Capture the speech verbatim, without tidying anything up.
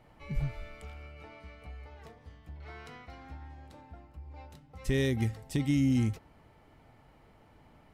Tig, Tiggy.